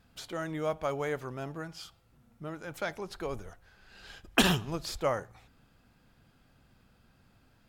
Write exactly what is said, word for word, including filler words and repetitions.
Stirring you up by way of remembrance? Remember, in fact, let's go there. Let's start.